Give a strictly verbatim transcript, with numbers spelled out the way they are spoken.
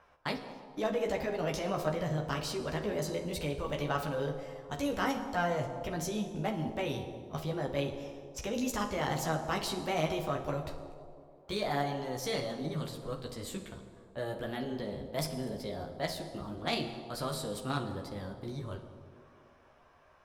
Hej. I øjeblikket der kører vi nogle reklamer for det, der hedder Bike syv, og der blev jeg så lidt nysgerrig på, hvad det var for noget. Og det er jo dig, der kan man sige, manden bag og firmaet bag. Skal vi ikke lige starte der? Altså Bike syv, hvad er det for et produkt? Det er en serie af vedligeholdelsesprodukter til cykler. Øh, blandt andet øh, vaskemidler til at vaske cyklen og holde den ren, og så også øh, smøremidler til at vedligeholde.